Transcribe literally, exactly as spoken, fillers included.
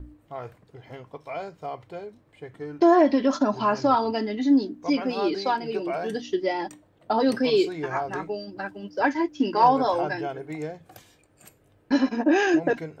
啊，الحين قطعة ثابتة بشكل对对，就很划算。我感觉就是你既可以算那个永居的时间，然后又可以拿拿工拿工资，而且还挺高的，我感觉。